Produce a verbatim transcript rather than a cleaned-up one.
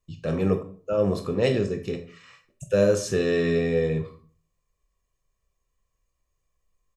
Y también lo comentábamos con ellos, de que estás, eh,